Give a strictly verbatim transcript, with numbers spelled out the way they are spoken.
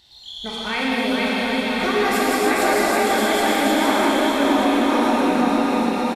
Noch eine, komm, lass uns weiter.